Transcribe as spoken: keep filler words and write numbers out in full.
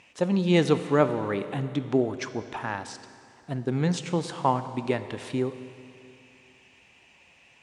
Seven years of revelry and debauch were past, and the minstrel's heart began to feel